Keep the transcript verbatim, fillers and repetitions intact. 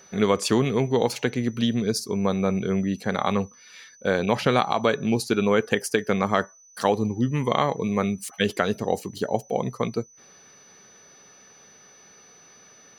Innovation irgendwo auf Strecke geblieben ist und man dann irgendwie, keine Ahnung, äh, noch schneller arbeiten musste, der neue Tech-Stack dann nachher Kraut und Rüben war und man eigentlich gar nicht darauf wirklich aufbauen konnte?